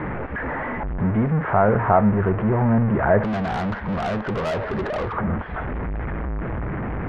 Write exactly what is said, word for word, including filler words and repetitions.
In diesem Fall haben die Regierungen die allgemeine Angst nur allzu bereitwillig ausgenutzt.